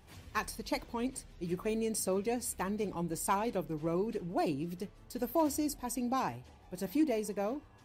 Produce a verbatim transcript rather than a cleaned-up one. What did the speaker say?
At the checkpoint, a Ukrainian soldier standing on the side of the road waved to the forces passing by. But a few days ago,